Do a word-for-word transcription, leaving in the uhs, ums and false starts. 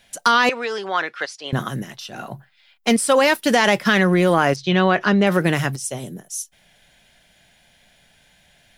I really wanted Christina on that show. And so after that, I kind of realized, you know what? I'm never going to have a say in this.